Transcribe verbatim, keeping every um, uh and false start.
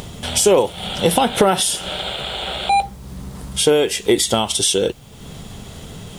So, if I press search, it starts to search.